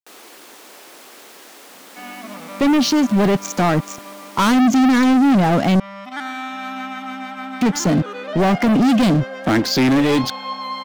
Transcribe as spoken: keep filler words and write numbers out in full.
finishes what it starts. I'm Zena Iovino and Gibson. Welcome, Egan. Thanks, Zena. It's